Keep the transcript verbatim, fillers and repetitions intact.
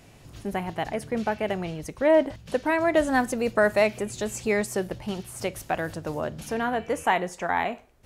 Since I have that ice cream bucket, I'm going to use a grid. The primer doesn't have to be perfect, it's just here so the paint sticks better to the wood. So now that this side is dry,